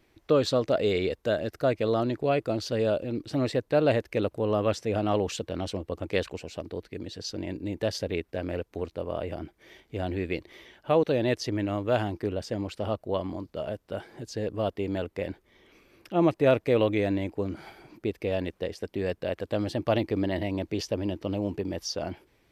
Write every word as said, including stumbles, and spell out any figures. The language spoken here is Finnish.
toisaalta ei, että, että kaikella on niin kuin aikansa ja sanoisin, että tällä hetkellä, kun ollaan vasta ihan alussa tämän asuinpaikan keskusosan tutkimisessa, niin, niin tässä riittää meille purtavaa ihan, ihan hyvin. Hautojen etsiminen on vähän kyllä semmoista hakuammuntaa, että, että se vaatii melkein ammattiarkeologian niin kuin pitkäjännitteistä työtä, että tämmöisen parinkymmenen hengen pistäminen tuonne umpimetsään